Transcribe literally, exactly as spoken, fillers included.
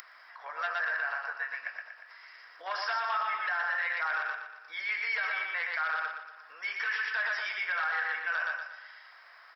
കൊള്ളത്തരം നടത്തുന്നത് നിങ്ങൾ. Osama bin ലാദനേക്കാളും Eady അമീനേക്കാളും നികൃഷ്ട ജീവികളായ നിങ്ങൾ